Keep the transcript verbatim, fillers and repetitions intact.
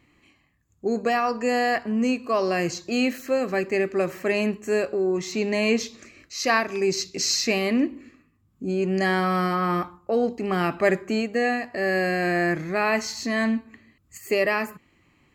O belga Nicolas Yves vai ter pela frente o chinês Charles Chen. E na última partida, uh, Rashan será